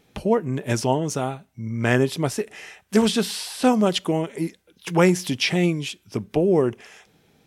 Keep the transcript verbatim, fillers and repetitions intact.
important as long as I managed my city. There was just so much going, ways to change the board